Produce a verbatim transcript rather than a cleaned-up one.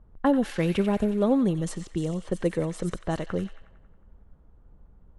"I'm afraid you're rather lonely, Missus Beale," said the girl sympathetically.